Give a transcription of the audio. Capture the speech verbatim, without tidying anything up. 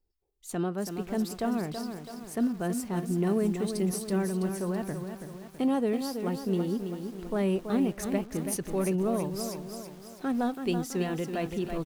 Some of us Some become of us stars. stars. Some of us have no interest in stardom whatsoever. And others, like me, play unexpected supporting roles. I love being surrounded by people